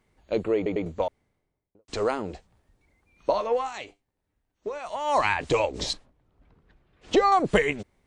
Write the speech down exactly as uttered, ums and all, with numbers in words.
agreed Big Bob. Looked around. By the way, where are our dogs? Jumping!